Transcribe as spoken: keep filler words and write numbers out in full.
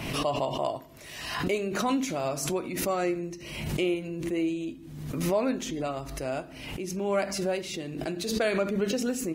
Ha ha ha. In contrast, what you find in the voluntary laughter is more activation, and just bearing in mind people are just listening